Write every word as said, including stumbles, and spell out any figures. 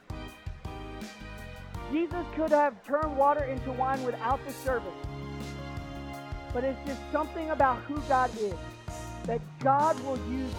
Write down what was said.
Jesus could have turned water into wine without the service. But it's just something about who God is, that God will use